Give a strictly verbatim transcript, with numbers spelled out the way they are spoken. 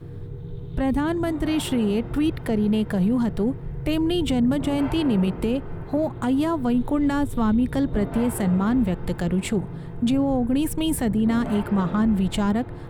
પ્રધાનમંત્રીશ્રીએ tweet કરીને કહ્યું હતું, તેમની જન્મજયંતિ નિમિત્તે હું અય્યા વૈકુંઠના સ્વામીકલ પ્રત્યે સન્માન વ્યક્ત કરું છું, જેઓ ઓગણીસમી સદીના એક મહાન વિચારક